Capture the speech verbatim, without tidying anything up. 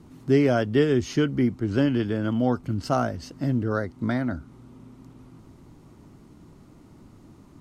The ideas should be presented in a more concise and direct manner.